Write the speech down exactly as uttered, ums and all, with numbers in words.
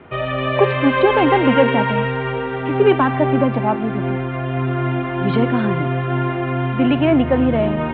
कुछ पूछती हो तो एकदम बिगड़ जाते हैं, किसी भी बात का सीधा जवाब नहीं देते। विजय कहाँ है? दिल्ली के लिए निकल ही रहे हैं।